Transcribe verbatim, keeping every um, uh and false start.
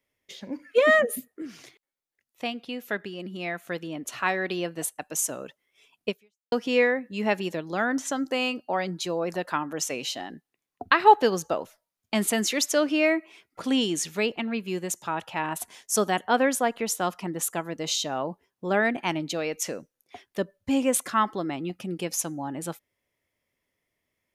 Yes. Thank you for being here for the entirety of this episode. If you're still here, you have either learned something or enjoyed the conversation. I hope it was both. And since you're still here, please rate and review this podcast so that others like yourself can discover this show, learn, and enjoy it too. The biggest compliment you can give someone is a